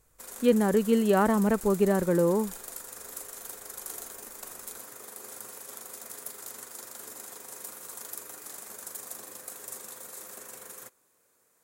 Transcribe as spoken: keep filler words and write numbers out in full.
என் அருகில் யார் அமரப் போகிறார்களோ?